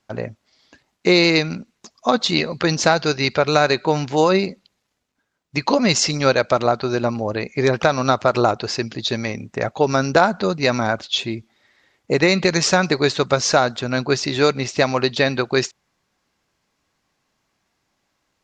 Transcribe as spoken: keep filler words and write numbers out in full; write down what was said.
E oggi ho pensato di parlare con voi di come il Signore ha parlato dell'amore. In realtà non ha parlato semplicemente, ha comandato di amarci. Ed è interessante questo passaggio. Noi in questi giorni stiamo leggendo questi